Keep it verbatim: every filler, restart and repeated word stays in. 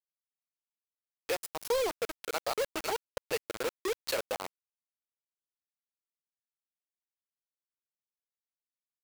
いや、そうなんだ。なんか、あなたなんで言っちゃうじゃん。